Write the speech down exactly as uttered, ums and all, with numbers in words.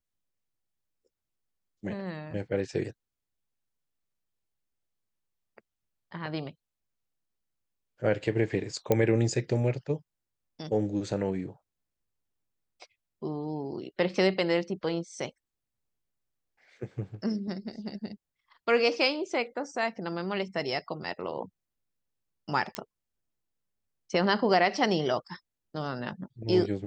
Me, Mm, me parece bien. ajá, dime. A ver, ¿qué prefieres? ¿Comer un insecto muerto Mm. o un gusano vivo? Uy, pero es que depende del tipo de insecto. Porque es que hay insectos, ¿sabes? Que no me molestaría comerlo muerto. Si es una cucaracha, ni loca. No, no, no. No, Y, Dios